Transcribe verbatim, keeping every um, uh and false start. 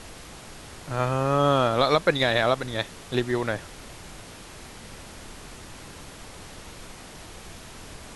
อ่าแล้วแล้วเป็นไงฮะแล้วเป็นไงรีวิวหน่อย